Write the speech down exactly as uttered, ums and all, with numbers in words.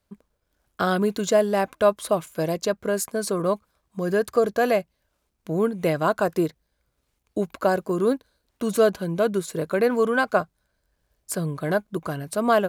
आमी तुज्या लॅपटॉप सॉफ्टवॅराचे प्रस्न सोडोवंक मदत करतले पूण देवाखातीर, उपकार करून तुजो धंदो दुसरेकडेन व्हरूं नाका. संगणक दुकानाचो मालक